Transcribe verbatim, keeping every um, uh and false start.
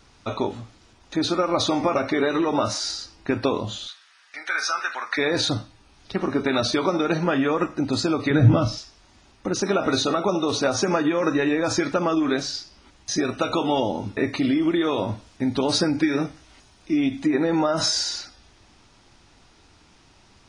Jacob, tienes una razón para quererlo más que todos. Qué interesante, ¿por qué eso? ¿Qué? Porque te nació cuando eres mayor, entonces lo quieres más. Parece que la persona cuando se hace mayor ya llega a cierta madurez, cierta como equilibrio en todo sentido, y tiene más